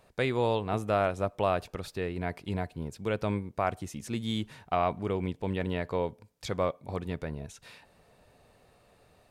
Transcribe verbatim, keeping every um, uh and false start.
Paywall, nazdar, zaplať, prostě jinak, jinak nic. Bude tam pár tisíc lidí a budou mít poměrně jako třeba hodně peněz.